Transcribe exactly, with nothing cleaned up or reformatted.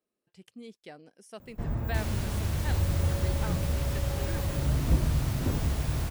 tekniken så att inte vem som helst kan bli ansiktet.